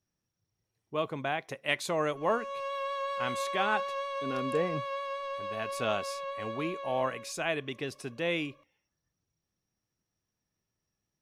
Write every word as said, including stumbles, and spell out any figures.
Welcome back to X R at Work. I'm Scott. And I'm Dane. And that's us. And we are excited because today